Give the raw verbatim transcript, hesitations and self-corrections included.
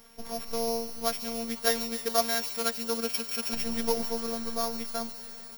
Po prostu właśnie mówi tutaj, mówi chyba miałeś wczoraj dzień dobry, czy, czy coś mówi, bo ucho wylądowało mi tam.